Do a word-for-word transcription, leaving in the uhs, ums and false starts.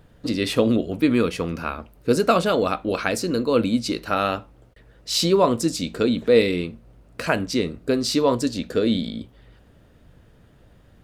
姐姐凶我，我并没有凶她，可是到现在我还我还是能够理解她希望自己可以被看见，跟希望自己可以